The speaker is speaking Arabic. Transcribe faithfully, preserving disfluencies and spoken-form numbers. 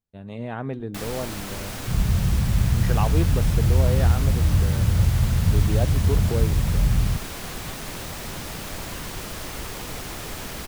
يعني ايه عامل اللي هو ال- مش العبيط، بس اللي هو ايه عامل ال- اللي بيأدي الدور كويس يعني.